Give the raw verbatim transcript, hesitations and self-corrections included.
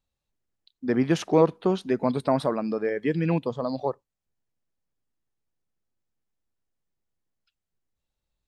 De vídeos cortos, ¿de cuánto estamos hablando? ¿De diez minutos a lo mejor?